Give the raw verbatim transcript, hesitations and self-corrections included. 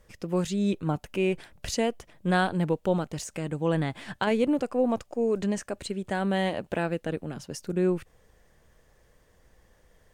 tvoří matky před, na nebo po mateřské dovolené. A jednu takovou matku dneska přivítáme právě tady u nás ve studiu.